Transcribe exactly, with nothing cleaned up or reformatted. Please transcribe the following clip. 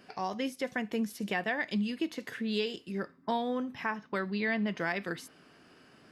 all these different things together, and you get to create your own path where we are in the driver's seat.